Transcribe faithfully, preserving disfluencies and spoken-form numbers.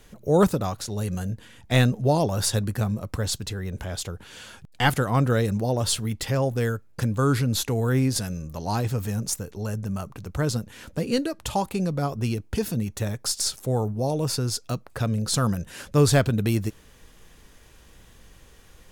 Orthodox layman, and Wallace had become a Presbyterian pastor. After Andre and Wallace retell their conversion stories and the life events that led them up to the present, they end up talking about the Epiphany texts for Wallace's upcoming sermon. Those happen to be the